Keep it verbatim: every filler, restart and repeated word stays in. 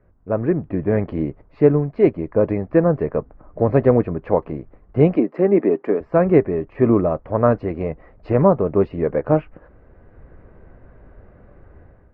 람림 두드연기 셰룽제기 거진 제난제급 공사장무좀 초기 denki tsenibe chwe sangebe chulula tona jegen jema do doshi yobekar